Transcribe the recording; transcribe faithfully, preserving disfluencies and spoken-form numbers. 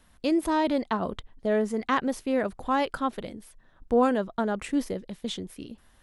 Inside and out, there is an atmosphere of quiet confidence, born of unobtrusive efficiency.